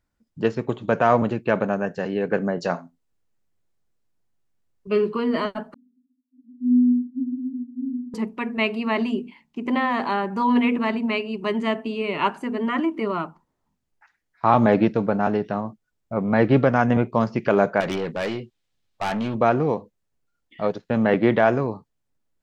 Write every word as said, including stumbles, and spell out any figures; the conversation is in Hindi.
जैसे कुछ बताओ मुझे क्या बनाना चाहिए अगर मैं चाहूँ। बिल्कुल। आप झटपट मैगी वाली, कितना अ, दो मिनट वाली मैगी बन जाती है, आपसे बना लेते हो आप? हाँ, मैगी तो बना लेता हूँ। अब मैगी बनाने में कौन सी कलाकारी है भाई। पानी उबालो और उसमें मैगी डालो